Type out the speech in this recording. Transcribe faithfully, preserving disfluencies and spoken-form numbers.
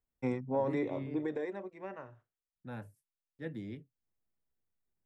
Nih, mau Jadi, di, dibedain apa gimana? nah, jadi